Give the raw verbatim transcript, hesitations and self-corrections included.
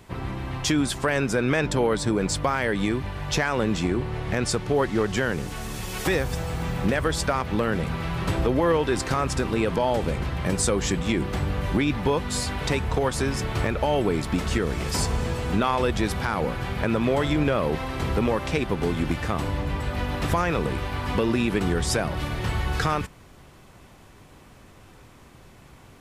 Choose friends and mentors who inspire you, challenge you, and support your journey. Fifth, never stop learning. The world is constantly evolving, and so should you. Read books, take courses, and always be curious. Knowledge is power, and the more you know, the more capable you become. Finally, believe in yourself. Conf-